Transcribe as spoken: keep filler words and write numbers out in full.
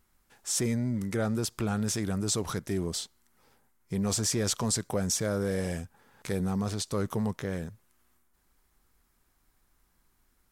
sin grandes planes y grandes objetivos. Y no sé si es consecuencia de que nada más estoy como que